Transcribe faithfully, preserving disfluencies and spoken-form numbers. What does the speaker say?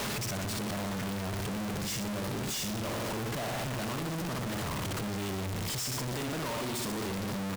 che sta nascondendo ottomila dodicimila colocare da noi, ma come si contenta noi, sto volendo